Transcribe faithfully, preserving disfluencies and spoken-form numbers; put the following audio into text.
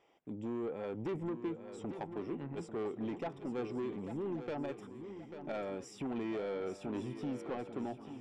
de euh, développer son propre jeu, parce que les cartes qu'on va jouer vont nous permettre, euh, si on les, euh, si on les utilise correctement,